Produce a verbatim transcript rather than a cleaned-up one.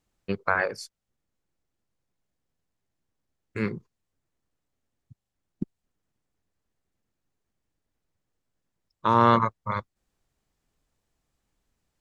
明白。嗯，啊啊